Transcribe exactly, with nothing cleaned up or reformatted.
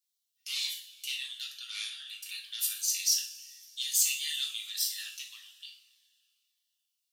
Dave tiene un doctorado en literatura francesa y enseña en la Universidad de Columbia.